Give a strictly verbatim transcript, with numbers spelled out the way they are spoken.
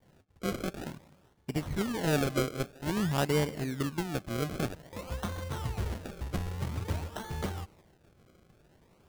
It is soon available with new hardware and building materials.